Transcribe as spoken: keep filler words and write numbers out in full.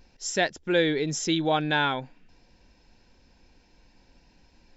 Set blue in C one now.